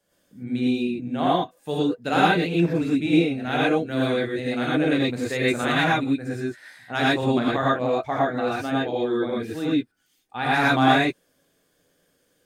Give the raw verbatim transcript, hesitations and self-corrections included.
me not full, that I'm an incomplete being and I don't know everything. I'm going to make mistakes and I have weaknesses. And I told my partner, partner last night while we were going to sleep, I have my